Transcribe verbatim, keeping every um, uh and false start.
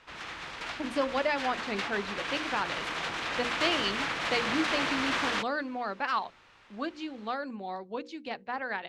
And so what I want to encourage you to think about is the thing that you think you need to learn more about. Would you learn more? Would you get better at it?